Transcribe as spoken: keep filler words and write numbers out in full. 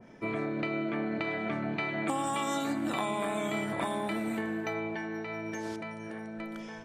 On our own.